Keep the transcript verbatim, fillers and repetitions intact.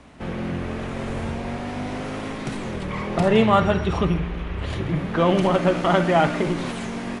अरे माधर चोन गऊ माधर कहाँ से आ गई।